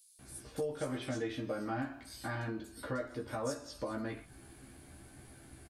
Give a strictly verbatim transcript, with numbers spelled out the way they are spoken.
Full Coverage Foundation by MAC and Corrector Palettes by Make